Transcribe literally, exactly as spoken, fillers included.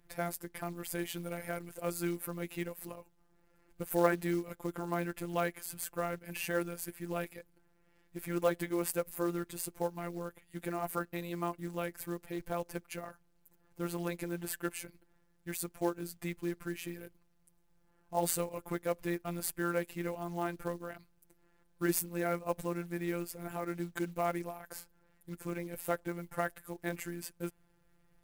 fantastic conversation that I had with Azu from Aikido Flow. Before I do, a quick reminder to like, subscribe, and share this if you like it. If you would like to go a step further to support my work, you can offer any amount you like through a PayPal tip jar. There's a link in the description. Your support is deeply appreciated. Also, a quick update on the Spirit Aikido online program. Recently, I've uploaded videos on how to do good body locks, including effective and practical entries as